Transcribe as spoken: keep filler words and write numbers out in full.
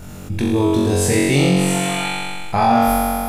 to go to the settings of